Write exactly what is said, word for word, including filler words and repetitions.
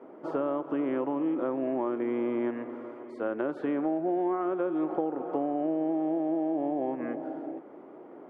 أساطير الأولين سنسمه على الخرطوم